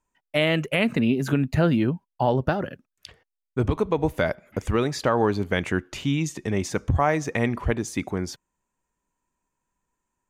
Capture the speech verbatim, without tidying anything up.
And Anthony is going to tell you all about it. The Book of Boba Fett, a thrilling Star Wars adventure teased in a surprise end credit sequence